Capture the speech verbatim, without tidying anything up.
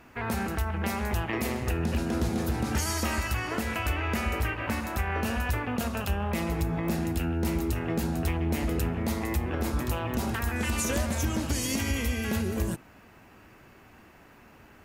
Said you'll be